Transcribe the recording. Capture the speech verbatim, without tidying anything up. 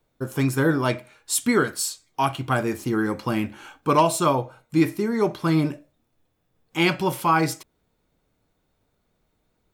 things there, like spirits occupy the ethereal plane, but also the ethereal plane amplifies